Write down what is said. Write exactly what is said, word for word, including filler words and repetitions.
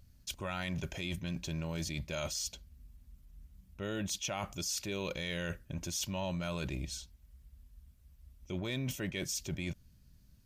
grind the pavement to noisy dust. Birds chop the still air into small melodies. The wind forgets to be